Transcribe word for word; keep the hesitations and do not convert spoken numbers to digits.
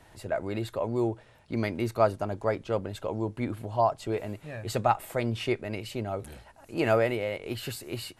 So that really, it's got a real, you mean, these guys have done a great job, and it's got a real beautiful heart to it, and yeah. it's about friendship, and it's, you know, yeah. you know, and it, it's just, it's,